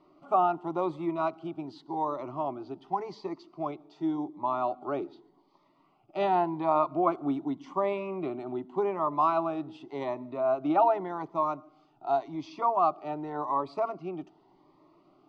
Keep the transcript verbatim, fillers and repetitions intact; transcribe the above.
Marathon, for those of you not keeping score at home, is a twenty-six point two mile race. And uh, boy, we, we trained and, and we put in our mileage, and uh, the L A Marathon, uh, you show up and there are seventeen to